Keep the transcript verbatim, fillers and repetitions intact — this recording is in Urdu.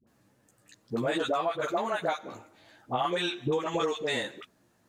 تو میں جو دعویٰ کرتا ہوں نا کہ عامل دو نمبر ہوتے ہیں